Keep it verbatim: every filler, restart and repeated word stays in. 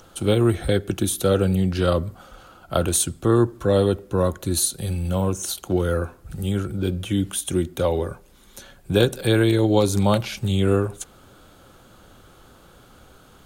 Very happy to start a new job at a superb private practice in North Square, near the Duke Street Tower. That area was much nearer